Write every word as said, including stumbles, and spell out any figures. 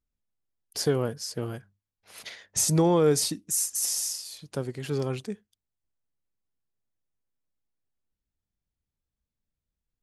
C'est vrai, c'est vrai. Sinon, euh, si, si, si t'avais quelque chose à rajouter?